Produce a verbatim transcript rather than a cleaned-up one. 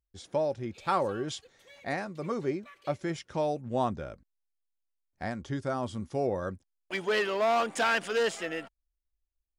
Fawlty Towers, and the movie A Fish Called Wanda. And two thousand four. We waited a long time for this, and it